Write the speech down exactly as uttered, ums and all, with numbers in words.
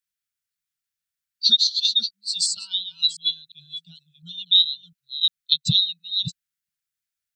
Christian society in America has gotten really bad at telling